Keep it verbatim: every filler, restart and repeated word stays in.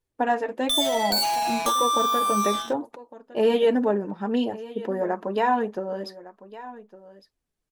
Para hacerte como un poco corto el contexto, ella y yo nos volvimos amigas, tipo yo la apoyaba y todo eso.